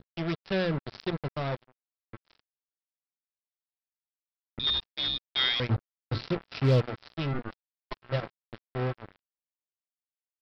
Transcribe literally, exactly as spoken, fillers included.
He returned with sympathizing the six-year-old skin knelt before them.